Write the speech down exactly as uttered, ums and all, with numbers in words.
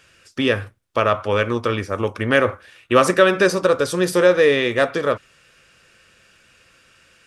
espía para poder neutralizarlo primero. Y básicamente eso trata, es una historia de gato y ratón.